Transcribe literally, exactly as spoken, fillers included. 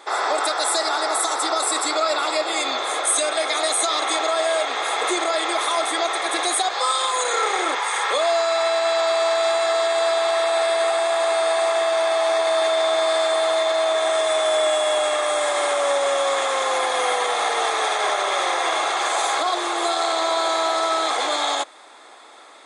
مرتدة الثانية على مصلحة باسي، دي بروين على اليمين، ستيرلينج على اليسار، دي بروين دي بروين يحاول في منطقة التسمر.